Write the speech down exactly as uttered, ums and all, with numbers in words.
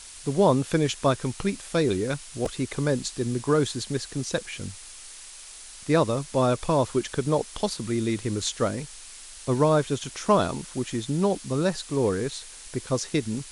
The one finished by complete failure, what he commenced in the grossest misconception. The other, by a path which could not possibly lead him astray, arrived at a triumph which is not the less glorious because hidden